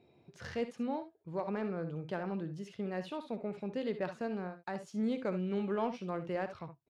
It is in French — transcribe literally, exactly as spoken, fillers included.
traitement, voire même euh, donc carrément de discrimination, sont confrontées les personnes euh, assignées comme non blanches dans le théâtre?